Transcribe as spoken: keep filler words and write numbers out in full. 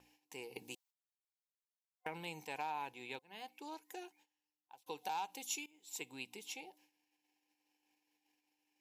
di realmente Radio Yoga Network. Ascoltateci, seguiteci.